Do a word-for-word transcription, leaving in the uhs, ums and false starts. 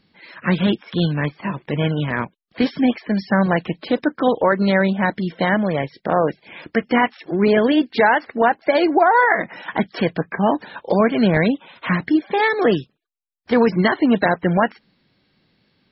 I hate skiing myself, but anyhow, this makes them sound like a typical, ordinary, happy family, I suppose. But that's really just what they were, a typical, ordinary, happy family. There was nothing about them whatsoever